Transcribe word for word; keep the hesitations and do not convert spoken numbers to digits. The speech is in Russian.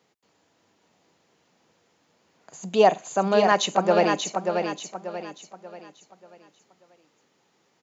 сбер со мной иначе поговорить